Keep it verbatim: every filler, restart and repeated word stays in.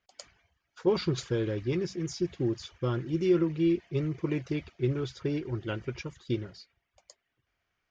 Forschungsfelder jenes Instituts waren Ideologie, Innenpolitik, Industrie und Landwirtschaft Chinas.